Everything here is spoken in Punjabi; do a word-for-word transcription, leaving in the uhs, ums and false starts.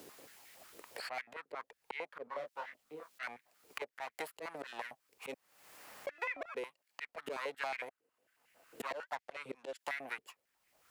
ਸਾਡੇ ਤੱਕ ਇਹ ਖਬਰਾਂ ਪਹੁੰਚਦੀਆਂ ਹਨ ਕਿ ਪਾਕਿਸਤਾਨ ਵੱਲੋਂ ਹਿੰਦੂ ਤੇ ਭਜਾਏ ਜਾ ਰਹੇ ਜਾਓ ਆਪਣੇ ਹਿੰਦੁਸਤਾਨ ਵਿੱਚ।